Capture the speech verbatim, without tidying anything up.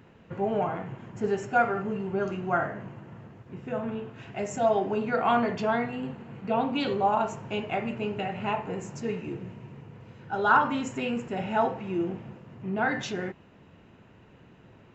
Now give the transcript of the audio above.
born to discover who you really were. You feel me? And so when you're on a journey, don't get lost in everything that happens to you. Allow these things to help you nurture